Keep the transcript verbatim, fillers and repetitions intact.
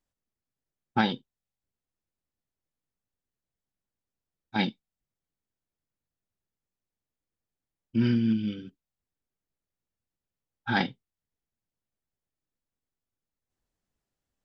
はい。はい。うーん。はい。